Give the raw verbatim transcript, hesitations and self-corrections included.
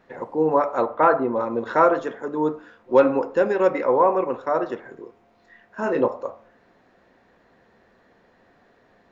الحكومة القادمة من خارج الحدود والمؤتمرة بأوامر من خارج الحدود. هذه نقطة.